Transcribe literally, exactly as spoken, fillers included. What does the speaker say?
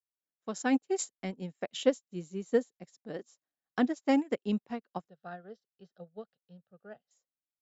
For scientists and infectious diseases experts, understanding the impact of the virus is a work in progress.